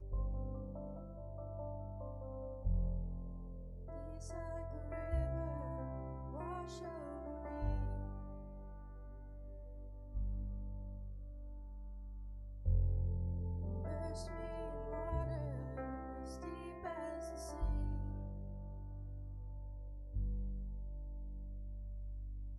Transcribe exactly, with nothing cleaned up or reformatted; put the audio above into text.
Peace like a river, wash over me. Immerse me in water as deep as the sea.